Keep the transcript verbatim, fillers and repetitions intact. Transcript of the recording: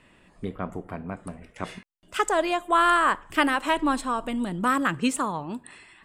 มีความผูกพันมากมายครับถ้าจะเรียกว่าคณะแพทย์มช.เป็นเหมือนบ้านหลังที่สอง